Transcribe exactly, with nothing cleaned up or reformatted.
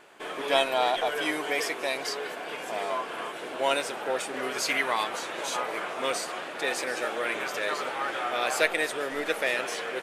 We've done uh, a few basic things. Uh, one is, of course, remove the C D ROMs, which most data centers aren't running these days. Uh, second is we remove the fans, which